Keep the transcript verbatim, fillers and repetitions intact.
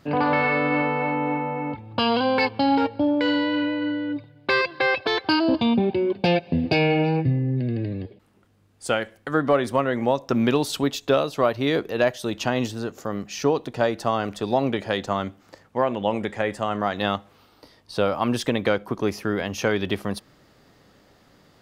So everybody's wondering what the middle switch does right here. It actually changes it from short decay time to long decay time. We're on the long decay time right now. So I'm just going to go quickly through and show you the difference.